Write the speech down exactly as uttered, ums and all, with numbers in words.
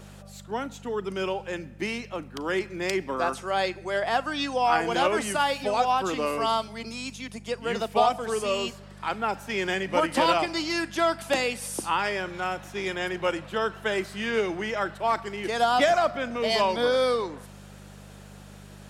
Scrunch toward the middle and be a great neighbor. That's right. Wherever you are, I whatever site you're watching from, we need you to get rid you of the buffer for seat. Those. I'm not seeing anybody We're get talking up. to you, jerkface. I am not seeing anybody. Jerkface, you. We are talking to you. Get up. Get up and move and over. move.